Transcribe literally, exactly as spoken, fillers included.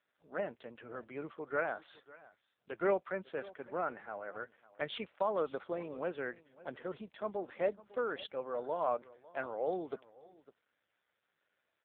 rent into her beautiful dress. The girl princess could run, however, and she followed the fleeing wizard until he tumbled head first over a log and rolled